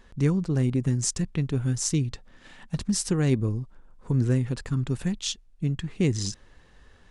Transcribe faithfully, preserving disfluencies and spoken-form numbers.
The old lady then stepped into her seat, and Mister Abel, whom they had come to fetch, into his.